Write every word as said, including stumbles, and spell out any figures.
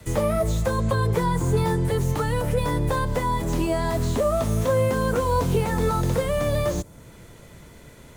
Свет, что погаснет и вспыхнет опять. Я чувствую руки, но ты лишь...